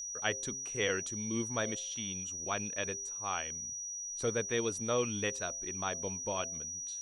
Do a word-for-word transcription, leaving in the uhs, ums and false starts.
I took care to move my machines one at a time, so that there was no let-up in my bombardment.